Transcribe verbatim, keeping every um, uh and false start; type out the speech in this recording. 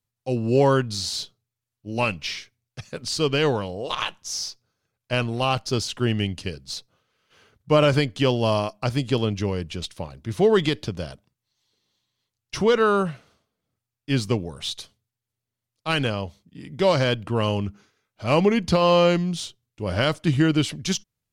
awards lunch. And so there were lots and lots of screaming kids. But I think you'll uh, I think you'll enjoy it just fine. Before we get to that, Twitter is the worst. I know. Go ahead, groan. How many times do I have to hear this? Just